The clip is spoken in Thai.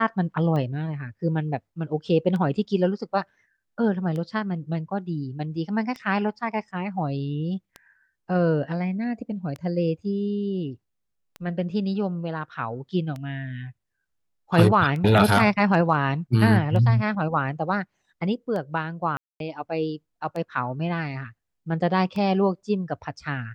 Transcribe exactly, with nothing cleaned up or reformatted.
าติมันอร่อยมากเลยค่ะคือมันแบบมันโอเคเป็นหอยที่กินแล้วรู้สึกว่าเออทำไมรสชาติมันมันก็ดีมันดีมันคล้ายๆรสชาติคล้ายๆหอยเอออะไรหน้าที่เป็นหอยทะเลที่มันเป็นที่นิยมเวลาเผากินออกมาหอยหวานเหรอครับรสชาติคล้ายๆหอยหวานอือ่ารสชาติคล้ายๆหอยหวานแต่ว่าอันนี้เปลือกบางกว่าเอาไปเอาไปเผาไม่ได้ค่ะมันจะได้แค่ลวกจิ้มกับผัดฉ่า